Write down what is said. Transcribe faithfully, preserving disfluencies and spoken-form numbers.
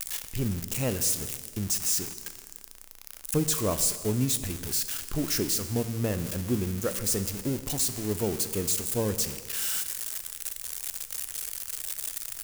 pinned carelessly into the silk. Photographs or newspapers, portraits of modern men and women representing all possible revolt against authority.